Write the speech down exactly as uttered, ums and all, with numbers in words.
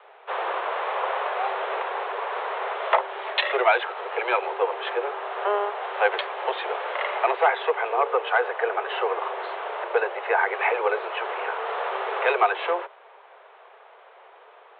سوري معلش كنت بتكلميني على المؤتمر مش كده؟ امم طيب بصي بقى، انا صاحي الصبح النهارده مش عايز اتكلم عن الشغل خالص، البلد دي فيها حاجات حلوه لازم تشوفيها. نتكلم عن الشغل